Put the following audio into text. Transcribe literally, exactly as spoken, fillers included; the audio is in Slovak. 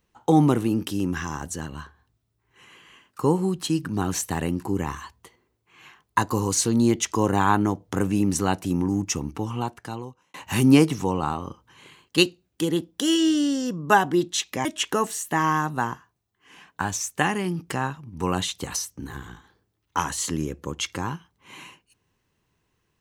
omrvinkým hádzala. Kohútik mal starenku rád. Ako ho slniečko ráno prvým zlatým lúčom pohľadkalo, hneď volal: Kikirikí, babička, vstáva. A starenka bola šťastná. A sliepočka